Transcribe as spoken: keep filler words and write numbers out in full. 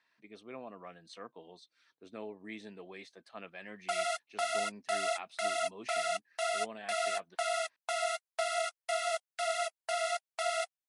because we don't want to run in circles. There's no reason to waste a ton of energy just going through absolute motion. We want to actually have the